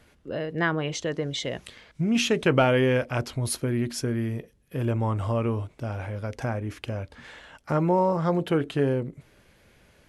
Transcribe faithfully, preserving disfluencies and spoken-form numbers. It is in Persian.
نمایش داده میشه. میشه که برای اتمسفر یک سری المان‌ها رو در حقیقت تعریف کرد، اما همونطور که